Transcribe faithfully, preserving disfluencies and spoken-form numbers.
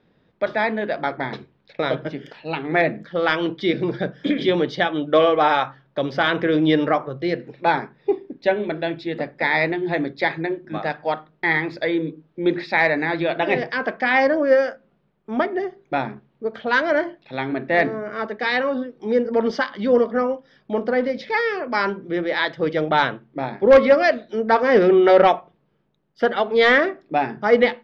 But I know that about man. Lăng men. Lăng chiêng chiêng mà chạm đôi bà cầm san cái đường nhìn rọc đầu tiên. Bà chẳng mình đang chia ta cài nâng hay mà chặt nâng người ta quạt ăn ấy mình sai là nào giờ đang nghe. À ta cài nó mất đấy. Bà nó kháng rồi đấy. Kháng mình tên. À ta cài nó miền bồn xạ vô được không? Một trai đấy khác bàn vì vì ai thôi chẳng bàn. Bà. Rồi dưỡng ấy đang nghe hưởng nở rọc. Sân ốc nhá. Bà. Hay nè